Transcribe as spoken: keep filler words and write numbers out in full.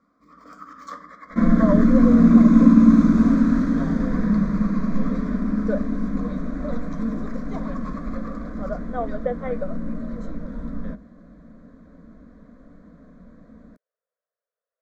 啊，我这边会用快点。对。好的，那我们再拍一个。